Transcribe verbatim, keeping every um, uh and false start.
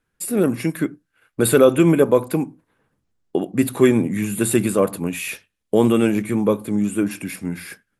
İstemiyorum çünkü mesela dün bile baktım, o Bitcoin yüzde sekiz artmış. Ondan önceki gün baktım yüzde üç düşmüş.